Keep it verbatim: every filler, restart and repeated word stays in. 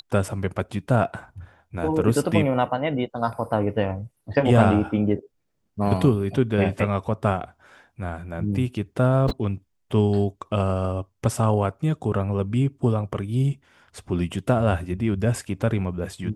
sampai empat juta. Nah, Oh, terus itu tuh di penginapannya di tengah kota gitu ya. Maksudnya bukan di ya, pinggir. Oh, betul itu oke dari oke. tengah kota. Nah, nanti Hmm. kita untuk eh, pesawatnya kurang lebih pulang pergi sepuluh juta lah. Jadi udah sekitar lima belas juta.